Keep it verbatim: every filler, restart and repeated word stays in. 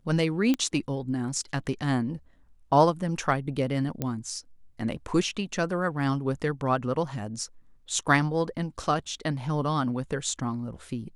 When they reached the old nest at the end, all of them tried to get in at once, and they pushed each other around with their broad little heads, scrambled and clutched and held on with their strong little feet.